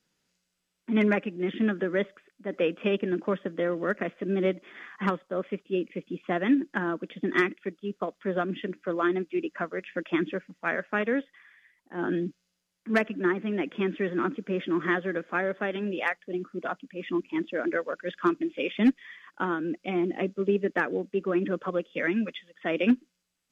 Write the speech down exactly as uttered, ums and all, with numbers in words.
And in recognition of the risks that they take in the course of their work, I submitted House Bill fifty-eight fifty-seven, uh, which is an act for default presumption for line-of-duty coverage for cancer for firefighters. Um, recognizing that cancer is an occupational hazard of firefighting, the act would include occupational cancer under workers' compensation. Um, and I believe that that will be going to a public hearing, which is exciting.